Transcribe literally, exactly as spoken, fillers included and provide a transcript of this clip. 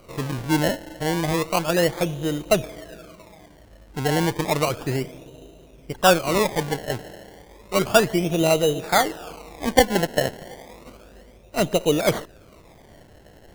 بالزنا فإنه يقام عليه حد القذف إذا لم يكن أربع سنين، يقام عليه حد القذف. والحل في مثل هذا الحال أن تطلب الثلاث، أن تقول له